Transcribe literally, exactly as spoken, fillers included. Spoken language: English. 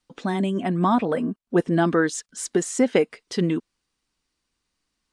planning and modeling with numbers specific to new